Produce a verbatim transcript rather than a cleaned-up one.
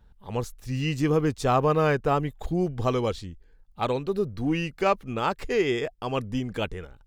আমার স্ত্রী যেভাবে চা বানায় তা আমি খুব ভালোবাসি আর অন্তত দুই কাপ না খেয়ে আমার দিন কাটে না।